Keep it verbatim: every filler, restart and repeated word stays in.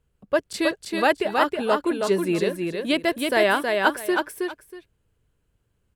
پتہٕ چھِ وتہِ اکھ لۄکُٹ جزیرٕ ییٚتٮ۪تھ سیاح اکثر